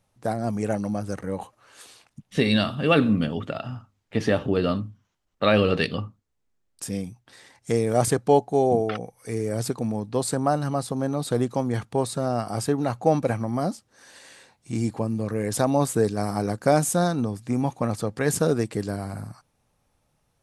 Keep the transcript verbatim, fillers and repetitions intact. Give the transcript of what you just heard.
te van a mirar nomás de reojo. Sí, no, igual me gusta que sea juguetón. Por algo lo tengo. Sí. Eh, hace poco, eh, hace como dos semanas más o menos, salí con mi esposa a hacer unas compras nomás. Y cuando regresamos de la, a la casa, nos dimos con la sorpresa de que la,